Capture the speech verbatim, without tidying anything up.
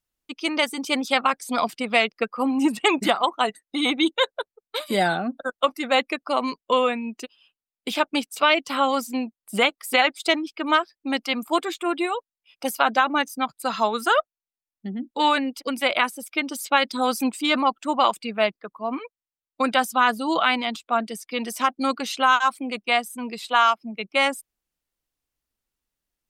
Die Kinder sind ja nicht erwachsen auf die Welt gekommen, die sind ja auch als Baby ja. auf die Welt gekommen. Und ich habe mich zweitausendsechs selbstständig gemacht mit dem Fotostudio. Das war damals noch zu Hause. Mhm. Und unser erstes Kind ist zweitausendvier im Oktober auf die Welt gekommen. Und das war so ein entspanntes Kind. Es hat nur geschlafen, gegessen, geschlafen, gegessen.